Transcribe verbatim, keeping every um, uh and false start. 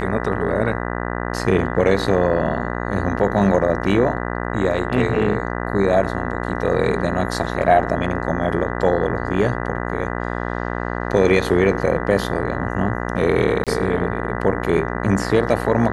que en otros lugares. Sí, por eso es un poco engordativo y hay que Ujú. cuidarse un poquito de, de no exagerar también en comerlo todos los días porque podría subirte de peso, digamos, ¿no? Eh, Sí. porque en cierta forma